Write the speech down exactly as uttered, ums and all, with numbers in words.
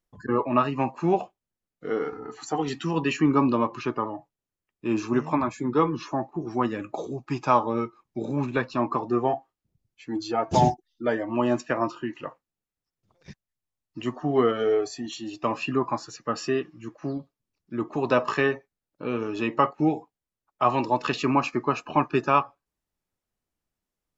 Donc, euh, on arrive en cours. Euh, faut savoir que j'ai toujours des chewing-gums dans ma pochette avant. Et je voulais prendre un chewing-gum. Je suis en cours. Je vois, il y a le gros pétard euh, rouge là qui est encore devant. Je me dis, attends, là, il y a moyen de faire un truc là. Du coup, euh, c'est- j'ai- j'étais en philo quand ça s'est passé. Du coup, le cours d'après, euh, j'avais pas cours. Avant de rentrer chez moi, je fais quoi? Je prends le pétard.